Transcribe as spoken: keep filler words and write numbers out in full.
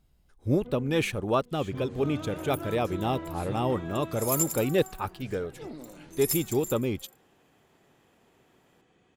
હું તમને શરૂઆતના વિકલ્પોની ચર્ચા કર્યા વિના ધારણાઓ ન કરવાનું કહીને થાકી ગયો છું. તેથી જો તમે ઇચ્છ